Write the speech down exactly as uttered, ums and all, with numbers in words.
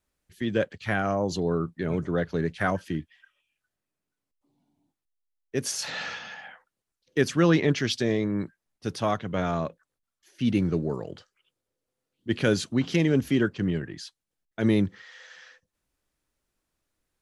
feed that to cows or, you know, directly to cow feed. It's, it's really interesting to talk about feeding the world, because we can't even feed our communities. I mean,